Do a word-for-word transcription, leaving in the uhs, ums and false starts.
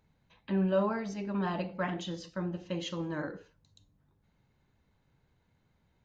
and lower zygomatic branches from the facial nerve.